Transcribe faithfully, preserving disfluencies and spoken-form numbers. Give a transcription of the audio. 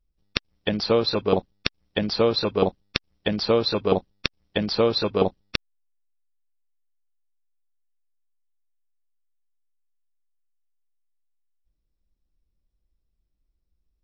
Insociable. Insociable. Insociable. Insociable.